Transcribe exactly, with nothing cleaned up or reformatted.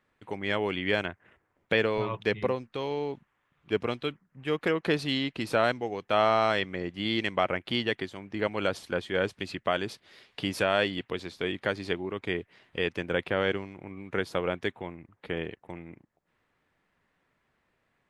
comida boliviana. Pero Ah, ok. de pronto, de pronto yo creo que sí, quizá en Bogotá, en Medellín, en Barranquilla, que son, digamos, las, las ciudades principales, quizá, y pues estoy casi seguro que eh, tendrá que haber un, un restaurante con, que, con